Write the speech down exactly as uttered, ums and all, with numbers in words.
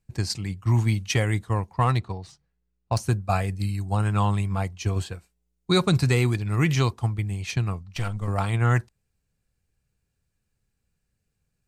relentlessly groovy Jericho Chronicles, hosted by the one and only Mike Joseph. We open today with an original combination of Django Reinhardt